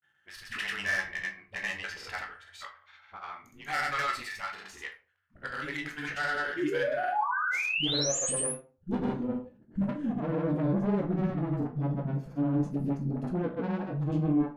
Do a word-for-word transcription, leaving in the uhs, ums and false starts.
between then and, and then into September. So um, you kind of know it's not to see it. Or even, or even uh,